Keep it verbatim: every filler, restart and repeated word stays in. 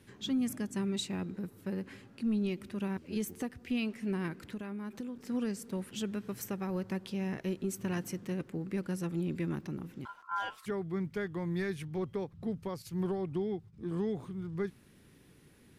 że nie zgadzamy się, aby w gminie, która jest tak piękna, która ma tylu turystów, żeby powstawały takie instalacje typu biogazownie i biometanownie. Chciałbym tego mieć, bo to kupa smrodu, ruch